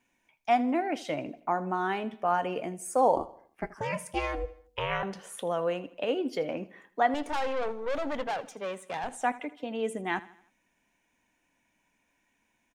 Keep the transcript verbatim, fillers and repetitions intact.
and nourishing our mind, body, and soul for clear skin and slowing aging. Let me tell you a little bit about today's guest. Doctor Kinney is a natural